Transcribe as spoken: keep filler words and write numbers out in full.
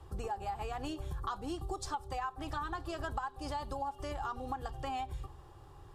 दिया गया है, यानी अभी कुछ हफ्ते, आपने कहा ना कि अगर बात की जाए दो हफ्ते अमूमन लगते हैं